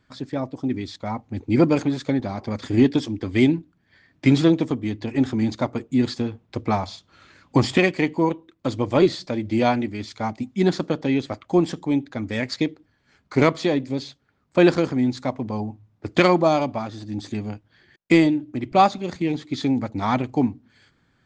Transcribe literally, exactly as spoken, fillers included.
se veldtog in die Weskaap met nuwe burgemeesterskandidaate wat gereed is om te wen, dienslewering te verbeter en gemeenskappe eerste te plaas. Ons trek rekord is bewys dat die D A in die Weskaap die enigste party is wat konsekwent kan werk skep, korrupsie uitwis, veiliger gemeenskappe bou, betroubare basisdienslewer en met die plaaslike regeringsverkiesing wat nader kom,